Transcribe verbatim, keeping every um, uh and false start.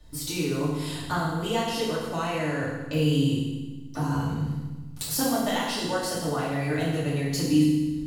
do, um, we actually require a um, someone that actually works at the winery or in the vineyard to be